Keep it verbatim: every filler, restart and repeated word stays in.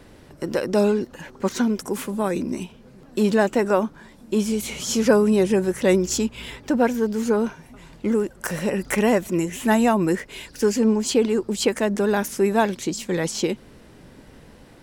do, do początków wojny. I dlatego i ci żołnierze wyklęci to bardzo dużo krewnych, znajomych, którzy musieli uciekać do lasu i walczyć w lesie.